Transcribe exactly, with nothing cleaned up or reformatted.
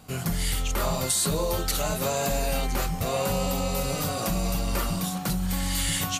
Je passe au travers de la porte. Je